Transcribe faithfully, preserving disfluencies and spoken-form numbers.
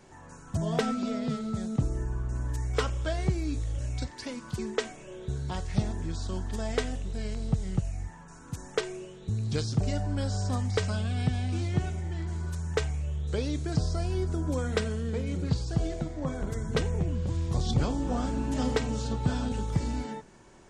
Oh yeah, I beg to take you, I'd have you so gladly. Just give me some sign, baby, say the word, baby, say the word. 'Cause no one knows about a good